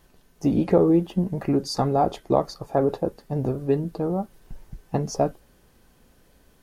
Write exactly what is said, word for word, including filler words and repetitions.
The ecoregion includes some large blocks of habitat in the Vindhya and Satpura.